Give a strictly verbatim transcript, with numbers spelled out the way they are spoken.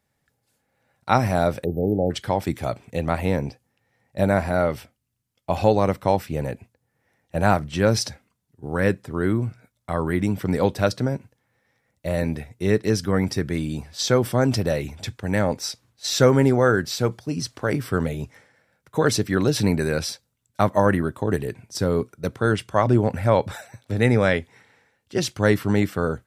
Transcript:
I have a very large coffee cup in my hand, and I have a whole lot of coffee in it. And I've just read through our reading from the Old Testament, and it is going to be so fun today to pronounce so many words. So please pray for me. Of course, if you're listening to this, I've already recorded it, so the prayers probably won't help. But anyway, just pray for me for